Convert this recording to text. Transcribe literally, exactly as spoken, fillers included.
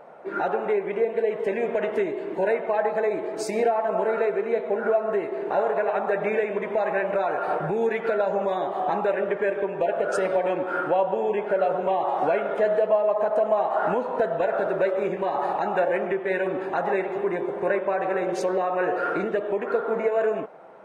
அதனுடைய விடயங்களை தெளிவுபடுத்தி குறைபாடுகளை சீரான முறையில வெளியே கொண்டு வந்து அவர்கள் அந்த டீலை முடிப்பார்கள் என்றால் பூரிக்க லஹுமா, அந்த ரெண்டு பேருக்கும் பரக்கத் செய்யப்படும். வபூரிக்க லஹுமா வைன் கஜபா வ கதமா முஹ்தத் பரக்கத் பைஹிமா, அந்த ரெண்டு பேரும் அதில் இருக்கக்கூடிய குறைபாடுகளை சொல்லாமல் இந்த கொடுக்கக்கூடியவரும்